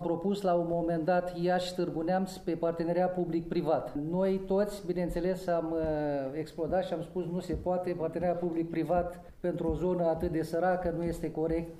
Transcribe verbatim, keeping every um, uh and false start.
propus la un moment dat Iași-Târgu Neamț pe parteneriat public-privat. Noi toți, bineînțeles, am explodat și am spus nu se poate, parteneriat public-privat pentru o zonă atât de săracă nu este corect.